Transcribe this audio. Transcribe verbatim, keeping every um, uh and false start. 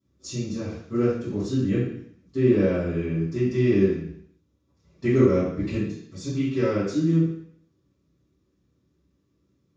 tænkte jeg, ved du hvad, du går tidligt hjem. Det er, øh, det, det, øh, det kan du være bekendt. Og så gik jeg tidligt hjem.